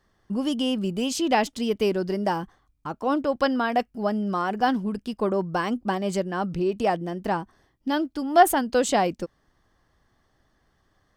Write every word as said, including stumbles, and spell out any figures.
ಮಗುವಿಗೆ ವಿದೇಶಿ ರಾಷ್ಟ್ರೀಯತೆ ಇರೋದ್ರಿಂದ ಅಕೌಂಟ್ ಓಪನ್ ಮಾಡಕ್ ಒಂದ್ ಮಾರ್ಗನ್ ಹುಡ್ಕಿಕೊಡೋ ಬ್ಯಾಂಕ್ ಮ್ಯಾನೇಜರ್‌ನ ಭೇಟಿಯಾದ್ ನಂತ್ರ ನಂಗ್ ತುಂಬಾ ಸಂತೋಷ ಆಯ್ತು.